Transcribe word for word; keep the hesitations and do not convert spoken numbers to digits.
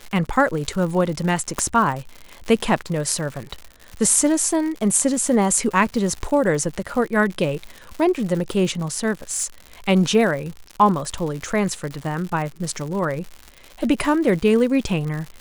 and partly to avoid a domestic spy, they kept no servant. The citizen and citizeness who acted as porters at the courtyard gate rendered them occasional service, and Jerry, almost wholly transferred to them by Mister Lorry, had become their daily retainer